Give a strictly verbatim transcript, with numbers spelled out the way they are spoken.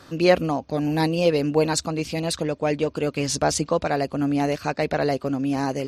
invierno con una nieve en buenas condiciones, con lo cual yo creo que es básico para la economía de Jaca y para la economía del